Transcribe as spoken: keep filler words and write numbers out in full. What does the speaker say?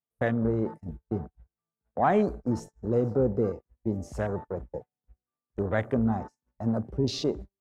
family and team. Why is Labor Day being celebrated? To recognize and appreciate